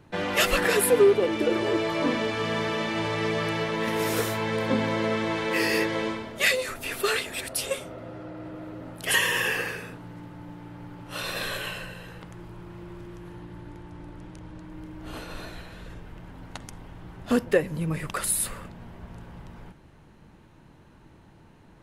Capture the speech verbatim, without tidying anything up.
山川さんなんだろう。Я не убиваю людей. Отдай мне мою косу.